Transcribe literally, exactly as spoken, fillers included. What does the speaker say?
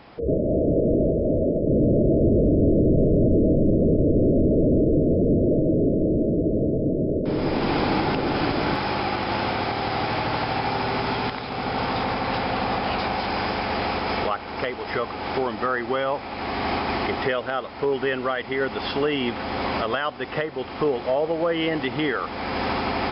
Like the cable truck performed very well. You can tell how it pulled in right here. The sleeve allowed the cable to pull all the way into here.